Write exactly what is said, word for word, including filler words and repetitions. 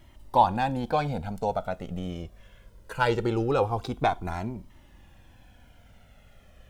ก่อนหน้านี้ก็เห็นทำตัวปกติดีใครจะไปรู้เลยว่าเขาคิดแบบนั้น